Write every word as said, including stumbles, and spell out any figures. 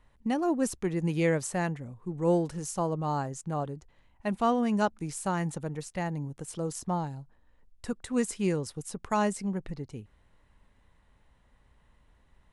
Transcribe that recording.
Nello whispered in the ear of Sandro, who rolled his solemn eyes, nodded, and following up these signs of understanding with a slow smile, took to his heels with surprising rapidity.